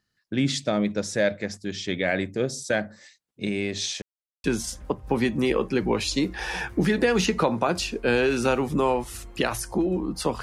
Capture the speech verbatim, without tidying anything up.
lista, amit a szerkesztőség állít össze, és z odpowiedniej odległości. Uwielbiają się kąpać, zarówno w piasku, co